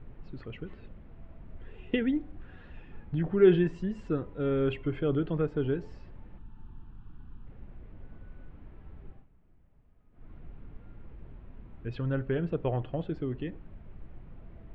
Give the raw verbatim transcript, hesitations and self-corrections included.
Ce sera chouette. Et oui. Du coup là j'ai six, euh, je peux faire deux tentes à sagesse. Et si on a le P M ça part en transe et c'est ok.